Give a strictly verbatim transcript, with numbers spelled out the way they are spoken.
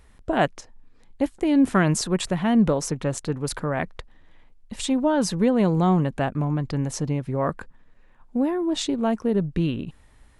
But if the inference which the handbill suggested was correct, if she was really alone at that moment in the city of York, where was she likely to be?